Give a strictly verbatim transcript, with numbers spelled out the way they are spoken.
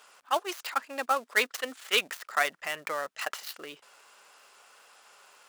Always talking about grapes and figs, cried Pandora pettishly.